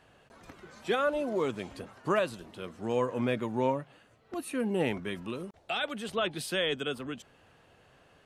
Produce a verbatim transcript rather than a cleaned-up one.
Johnny Worthington, president of Roar Omega Roar. What's your name, Big Blue? I would just like to say that as a rich...